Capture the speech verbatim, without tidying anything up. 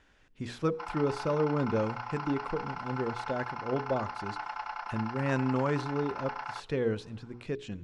He slipped through a cellar window, hid the equipment under a stack of old boxes, and ran noisily up the stairs into the kitchen.